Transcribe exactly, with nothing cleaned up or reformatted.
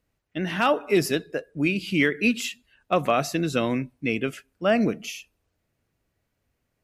And how is it that we hear each of us in his own native language?